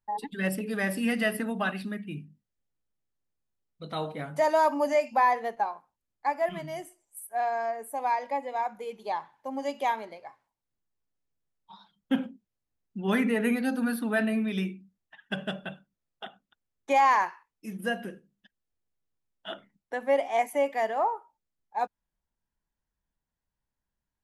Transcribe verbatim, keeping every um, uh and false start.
चीज वैसी की वैसी है जैसे वो बारिश में थी। बताओ क्या। चलो अब मुझे एक बात बताओ। अगर मैंने हम्म। इस अ, सवाल का जवाब दे दिया तो मुझे क्या मिलेगा? वही दे देंगे जो तुम्हें सुबह नहीं मिली। क्या? इज्जत। तो फिर ऐसे करो। अब